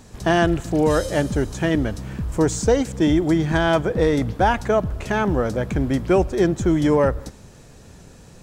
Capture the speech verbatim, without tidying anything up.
and for entertainment. For safety, we have a backup camera that can be built into your